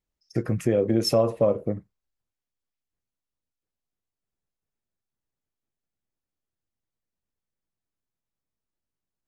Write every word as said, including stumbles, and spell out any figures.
Sıkıntı ya. Bir de saat farkı.